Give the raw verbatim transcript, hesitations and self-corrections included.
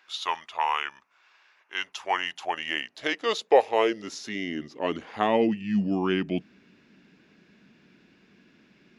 sometime in twenty twenty-eight. Take us behind the scenes on how you were able